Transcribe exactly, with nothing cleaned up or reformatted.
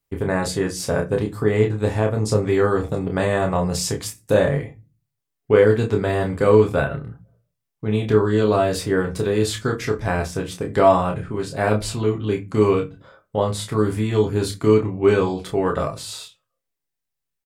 even as he had said that he created the heavens and the earth and man on the sixth day. Where did the man go then? We need to realize here in today's scripture passage that God, who is absolutely good, wants to reveal his good will toward us.